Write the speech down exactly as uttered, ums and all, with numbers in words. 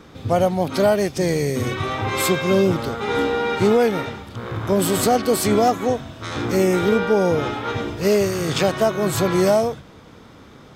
para mostrar este, su producto. Y bueno, con sus altos y bajos, el grupo eh, ya está consolidado.